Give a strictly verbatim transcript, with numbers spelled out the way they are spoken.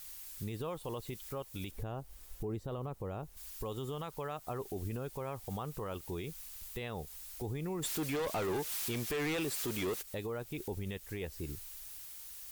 নিজৰ চলচ্চিত্ৰত লিখা, পৰিচালনা কৰা, প্ৰযোজনা কৰা আৰু অভিনয় কৰাৰ সমান্তৰালকৈ তেওঁ কোহিনুৰ ষ্টুডিঅ' আৰু ইম্পেৰিয়েল ষ্টুডিঅ'ত এগৰাকী অভিনেত্ৰী আছিল।